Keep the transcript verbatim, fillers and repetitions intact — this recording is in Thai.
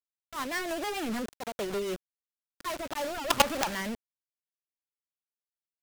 ก่อนหน้านี้ก็ยังเห็นทำปกติดีใครจะไปรู้หรอว่าเขาคิดแบบนั้น